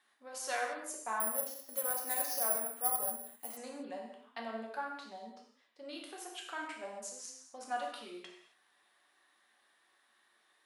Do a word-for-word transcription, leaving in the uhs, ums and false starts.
Where servants abounded and there was no servant problem, as in England and on the Continent, the need for such contrivances was not acute.